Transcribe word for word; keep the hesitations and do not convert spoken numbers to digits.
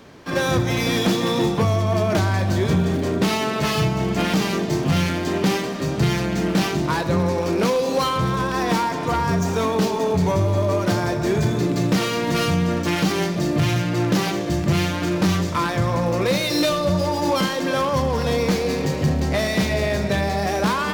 Love you, but I do. I don't know why I cry so, but I do. I only know I'm lonely and that I